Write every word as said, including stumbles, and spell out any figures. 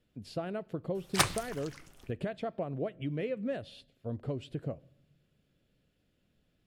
And sign up for Coast Insider to catch up on what you may have missed from coast to coast.